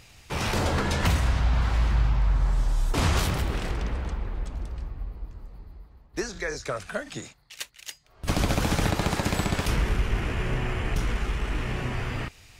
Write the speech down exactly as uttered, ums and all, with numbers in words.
This guy's got cranky.